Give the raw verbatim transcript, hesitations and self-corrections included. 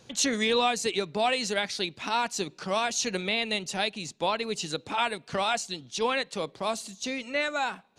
Don't you realise that your bodies are actually parts of Christ? Should a man then take his body, which is a part of Christ, and join it to a prostitute? Never.